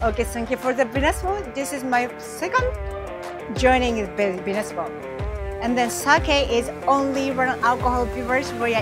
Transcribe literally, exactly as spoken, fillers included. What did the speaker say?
Okay, thank you for the Benesville. This is my second joining in Benesville. And then sake is only one alcohol beverage where